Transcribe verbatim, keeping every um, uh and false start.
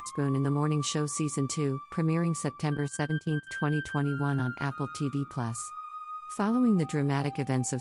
Spoon in the Morning Show Season two, premiering September seventeenth, twenty twenty-one on Apple T V plus. Following the dramatic events of